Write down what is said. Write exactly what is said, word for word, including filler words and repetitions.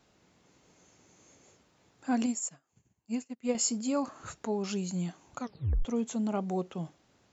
алиса если б я сидел в полжизни как устроиться на работу